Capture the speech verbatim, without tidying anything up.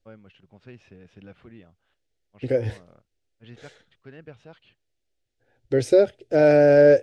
Ouais, moi je te le conseille, c'est c'est de la folie, hein. Franchement, Ok. euh, j'espère que tu connais Berserk. Berserk, euh,